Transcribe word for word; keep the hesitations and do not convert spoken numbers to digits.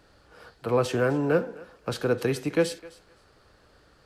relacionant-ne les característiques